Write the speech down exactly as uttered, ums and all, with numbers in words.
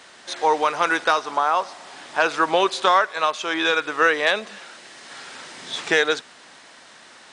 or one hundred thousand miles. Has remote start, and I'll show you that at the very end. Okay, let's